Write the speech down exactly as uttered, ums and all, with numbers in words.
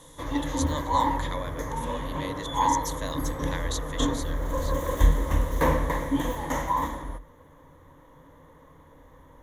It was not long, however, before he made his presence felt in Paris official circles.